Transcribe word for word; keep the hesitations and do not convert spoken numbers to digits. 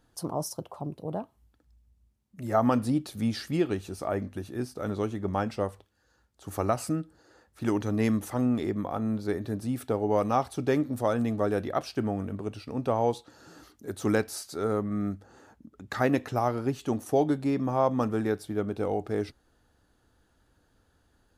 zum Austritt kommt, oder? Ja, man sieht, wie schwierig es eigentlich ist, eine solche Gemeinschaft zu verlassen. Viele Unternehmen fangen eben an, sehr intensiv darüber nachzudenken, vor allen Dingen, weil ja die Abstimmungen im britischen Unterhaus zuletzt ähm, keine klare Richtung vorgegeben haben. Man will jetzt wieder mit der Europäischen